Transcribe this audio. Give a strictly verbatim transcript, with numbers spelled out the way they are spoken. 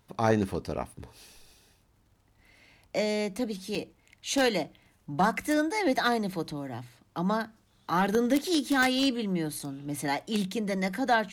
Aynı fotoğraf mı? Ee, tabii ki şöyle baktığında evet aynı fotoğraf ama ardındaki hikayeyi bilmiyorsun. Mesela ilkinde ne kadar